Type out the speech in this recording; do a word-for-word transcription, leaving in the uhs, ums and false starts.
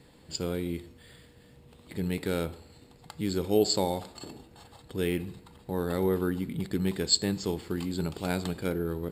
So you, you can make a use a hole saw blade, or however you, you could make a stencil for using a plasma cutter or